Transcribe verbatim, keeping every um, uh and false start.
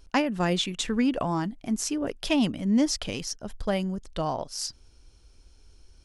I advise you to read on and see what came in this case of playing with dolls.